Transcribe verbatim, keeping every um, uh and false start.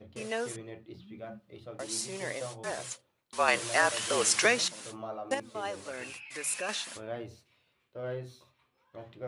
He knows are sooner impressed by an apt illustration than by learned discussion.